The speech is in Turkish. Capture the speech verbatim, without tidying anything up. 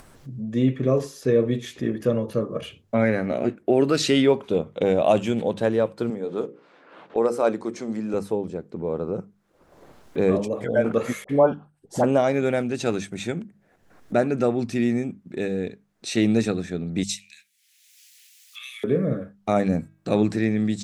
D Plus Sea Beach diye bir tane otel var. Aynen. Orada şey yoktu. Ee, Acun otel yaptırmıyordu. Orası Ali Koç'un villası olacaktı bu arada. Ee, Allah çünkü ben onu da. büyük ihtimal seninle aynı dönemde çalışmışım. Ben de Double Tree'nin e, şeyinde çalışıyordum. Beach. Öyle mi? Aynen. Double Tree'nin Beach